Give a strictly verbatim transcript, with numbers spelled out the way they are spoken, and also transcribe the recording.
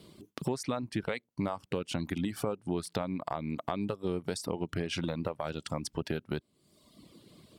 Russland direkt nach Deutschland geliefert, wo es dann an andere westeuropäische Länder weiter transportiert wird.